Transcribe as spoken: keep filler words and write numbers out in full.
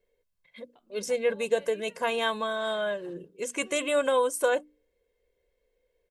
El señor Bigotes me caía mal. Es que tenía una voz toda